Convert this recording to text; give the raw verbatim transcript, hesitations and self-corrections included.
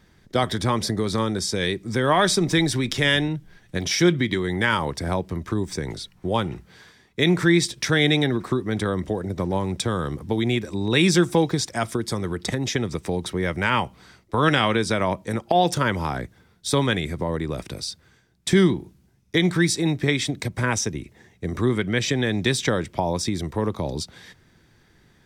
Doctor Thompson goes on to say, there are some things we can and should be doing now to help improve things. One, increased training and recruitment are important in the long term, but we need laser-focused efforts on the retention of the folks we have now. Burnout is at an all-time high. So many have already left us. Two, increase inpatient capacity, improve admission and discharge policies and protocols.